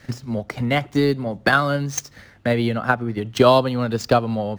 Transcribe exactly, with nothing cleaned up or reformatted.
more connected, more balanced. Maybe you're not happy with your job and you want to discover more